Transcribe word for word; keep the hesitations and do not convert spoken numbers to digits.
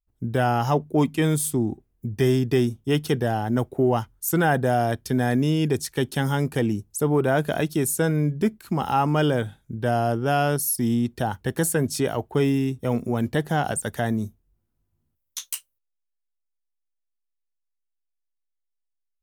da haƙoƙinsu daidai yake da na kowa. Suna da tunani da cikakken hankali, saboda haka ake son duk mu'amalar da za su yi ta ta kasance akwai ‘yan uwantaka a tsakani.